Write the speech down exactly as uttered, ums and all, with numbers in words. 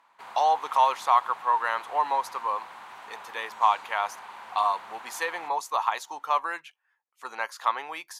all of the college soccer programs, or most of them in today's podcast. Uh, we'll be saving most of the high school coverage for the next coming weeks,